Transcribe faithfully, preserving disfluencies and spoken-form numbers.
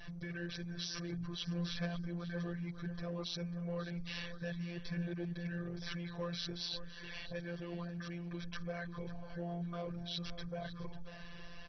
Dinners in his sleep was most happy whenever he could tell us in the morning that he attended a dinner of three horses. Another one dreamed of tobacco, whole mountains of tobacco.